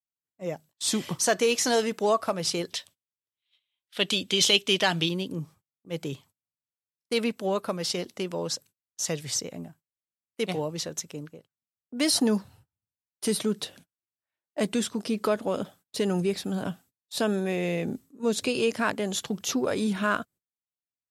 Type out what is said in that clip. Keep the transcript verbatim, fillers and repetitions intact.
Ja. Super. Så det er ikke sådan noget, vi bruger kommercielt. Fordi det er slet ikke det, der er meningen med det. Det, vi bruger kommercielt, det er vores certificeringer. Det ja. bruger vi så til gengæld. Hvis nu, til slut, at du skulle give et godt råd til nogle virksomheder, som øh, måske ikke har den struktur, I har,